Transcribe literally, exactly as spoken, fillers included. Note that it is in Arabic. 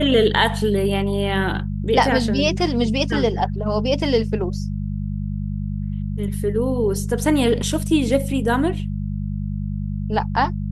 للقتل يعني، لا، بيقتل مش عشان بيقتل مش بيقتل يستمتع. للقتل، هو بيقتل للفلوس. الفلوس. طب ثانية، شفتي جيفري دامر؟ لا.